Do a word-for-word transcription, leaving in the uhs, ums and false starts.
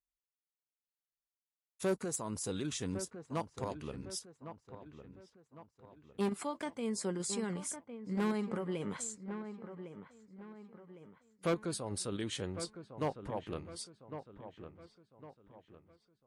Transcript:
Focus on solutions, not problems. Enfócate en soluciones, no en problemas. Focus on solutions, not problems.